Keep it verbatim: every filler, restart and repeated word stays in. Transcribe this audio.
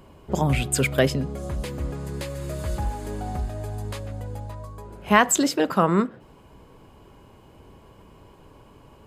Branche zu sprechen. Herzlich willkommen